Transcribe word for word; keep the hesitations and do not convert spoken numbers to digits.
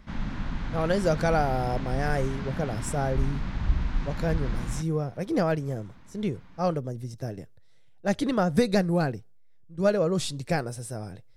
Na wanaweza wakala mayai, wakala asali, wakanywa maziwa, lakini hawali nyama, si ndio? Hao ndo ma-vegetarian. Lakini ma-vegan wale ndio wale walioshindikana sasa wale.